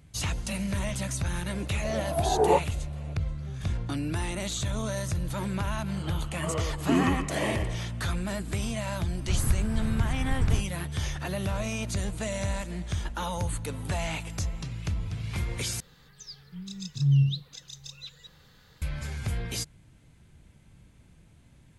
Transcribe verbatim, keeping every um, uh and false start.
Ich hab den Alltagswahn im Keller versteckt und meine Schuhe sind vom Abend noch ganz verdreckt. Komme wieder und ich singe meine Lieder, alle Leute werden aufgeweckt. Ich